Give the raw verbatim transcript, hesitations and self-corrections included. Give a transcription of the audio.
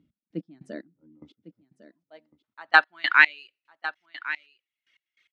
the cancer. The cancer. Like at that point, I at that point I